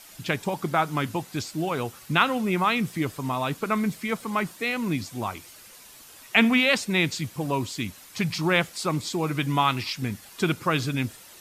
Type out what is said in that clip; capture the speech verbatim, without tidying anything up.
which I talk about in my book, Disloyal, not only am I in fear for my life, but I'm in fear for my family's life. And we asked Nancy Pelosi to draft some sort of admonishment to the president